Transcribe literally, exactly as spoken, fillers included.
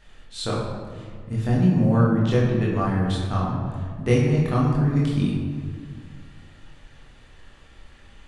So, if any more rejected admirers come, they may come through the key.